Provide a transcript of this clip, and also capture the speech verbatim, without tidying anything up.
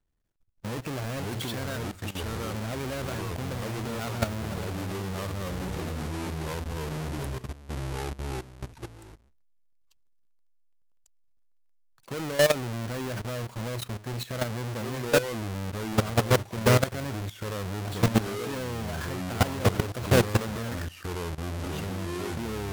بقية العيال في الشارع في الشارع بيلعبوا لعبة احنا كنا بنقعد نلعبها كله اه اللي مريح بقى وخلاص، وبتيجي الشارع بيبدأ يهدى والعربيات كلها ركنت الشارع بيبدأ حتة عالية وحتة خاطرة الشارع بيبدأ